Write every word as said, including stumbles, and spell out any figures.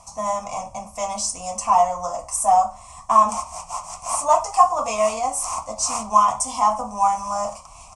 them and, and finish the entire look. So um, select a couple of areas that you want to have the worn look,